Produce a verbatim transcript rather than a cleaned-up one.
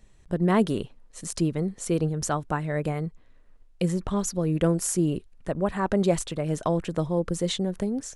"But Maggie," said Stephen, seating himself by her again, "is it possible you don't see that what happened yesterday has altered the whole position of things?